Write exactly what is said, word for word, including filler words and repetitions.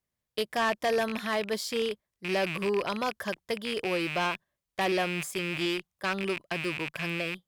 ꯑꯦꯀꯥ ꯇꯂꯝ ꯍꯥꯏꯕꯁꯤ ꯂꯘꯨ ꯑꯃꯈꯛꯇꯒꯤ ꯑꯣꯏꯕ ꯇꯥꯂꯝꯁꯤꯡꯒꯤ ꯀꯥꯡꯂꯨꯞ ꯑꯗꯨꯕꯨ ꯈꯪꯅꯩ꯫